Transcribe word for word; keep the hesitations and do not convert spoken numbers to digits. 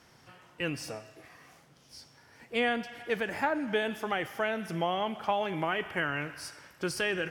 incest. And if it hadn't been for my friend's mom calling my parents to say that